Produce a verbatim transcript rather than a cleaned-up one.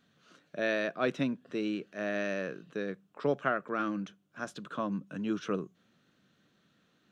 Uh, I think the uh, the Croke Park ground has to become a neutral